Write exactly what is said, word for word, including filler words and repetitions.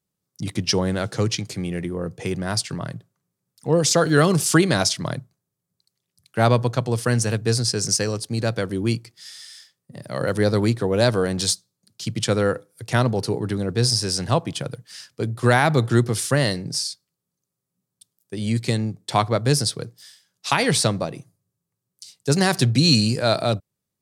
You could join a coaching community or a paid mastermind, or start your own free mastermind. Grab up a couple of friends that have businesses and say, let's meet up every week or every other week or whatever, and just keep each other accountable to what we're doing in our businesses and help each other. But grab a group of friends that you can talk about business with. Hire somebody. It doesn't have to be a, a